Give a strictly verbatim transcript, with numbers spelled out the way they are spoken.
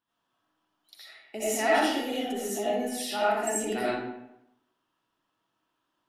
Es herrschte während des Rennens starker Sieger.